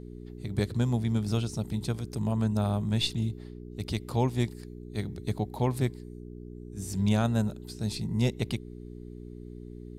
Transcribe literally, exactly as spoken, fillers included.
Jakby jak my mówimy wzorzec napięciowy, to mamy na myśli jakiekolwiek, jakby, jakąkolwiek zmianę, w sensie nie, jakie,